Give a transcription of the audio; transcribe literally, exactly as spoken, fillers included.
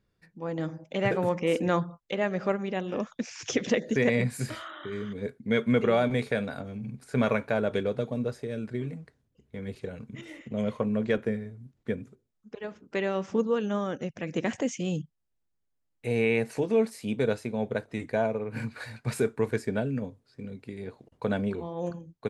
Bueno, era como que Sí, no, era mejor mirarlo que practicarlo. sí, sí, sí, Me, me, me probaban y Sí. me dijeron, "Ah, se me arrancaba la pelota cuando hacía el dribbling. Y me dijeron, no, mejor no quédate viendo. Pero, pero fútbol no, eh, ¿practicaste? Sí. Eh, fútbol sí, pero así como practicar para ser profesional no, sino que ju- con amigos. Como un,